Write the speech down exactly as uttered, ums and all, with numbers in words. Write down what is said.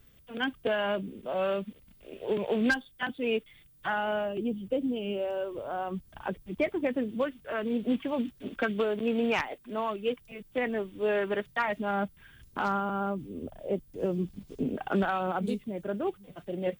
У нас у нас наши ежедневные активитетах это больше ничего как бы не меняет. Но если цены вырастают на, на обычные продукты, например,